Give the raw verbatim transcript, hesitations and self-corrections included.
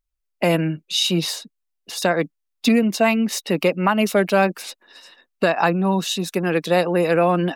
Um, she's started doing things to get money for drugs that I know she's going to regret later on.